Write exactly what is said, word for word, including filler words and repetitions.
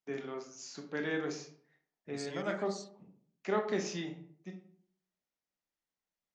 de los superhéroes. ¿Los Eh, una co- Avengers? creo que sí. Ti-